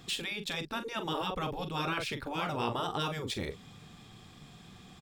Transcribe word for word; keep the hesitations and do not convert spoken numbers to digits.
શ્રી ચૈતન્ય મહાપ્રભુ દ્વારા શીખવાડવામાં આવ્યું છે.